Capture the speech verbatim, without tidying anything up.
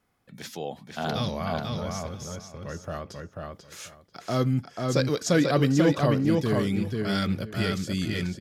before. before. Oh wow! Um, oh wow! Nice, nice, nice. Very proud. Very proud. Very proud. Um, um, so, so, so I mean, you're so, currently I mean, you're doing, doing um, a PhD um, in